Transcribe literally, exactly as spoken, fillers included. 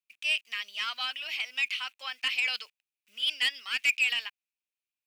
ಅದಕ್ಕೆ ನಾನು ಯಾವಾಗ್ಲೂ ಹೆಲ್ಮೆಟ್ ಹಾಕೋ ಅಂತ ಹೇಳೋದು. ನೀನ್ ನನ್ ಮಾತೆ ಕೇಳಲ್ಲ.